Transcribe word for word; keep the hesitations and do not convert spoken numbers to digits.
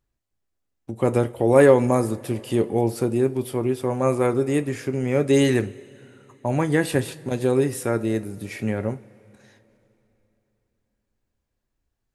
Bu kadar kolay olmazdı Türkiye olsa diye bu soruyu sormazlardı diye düşünmüyor değilim. Ama ya şaşırtmacalıysa diye de düşünüyorum.